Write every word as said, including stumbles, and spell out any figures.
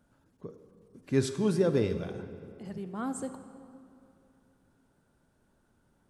Che scusi aveva? E rimase